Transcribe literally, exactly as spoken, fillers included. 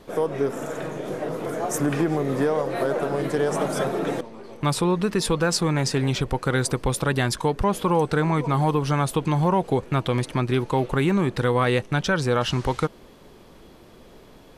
Отдых з любимим ділом, тому інтересно все. Насолодитись Одесою найсильніші покеристи пострадянського простору отримають нагоду вже наступного року. Натомість мандрівка Україною триває. На черзі Russian Poker.